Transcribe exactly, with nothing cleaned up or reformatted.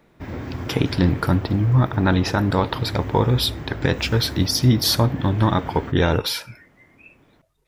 Caitlin continúa analizando otros apodos de pechos y si son o no apropiados.